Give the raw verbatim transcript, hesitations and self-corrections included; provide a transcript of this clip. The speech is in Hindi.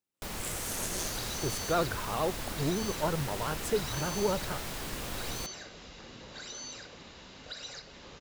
उसका घाव खून और मवाद से भरा हुआ था।